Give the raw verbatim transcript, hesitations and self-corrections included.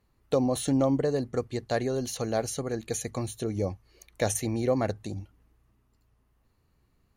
Tomó su nombre del propietario del solar sobre el que se construyó, Casimiro Martín.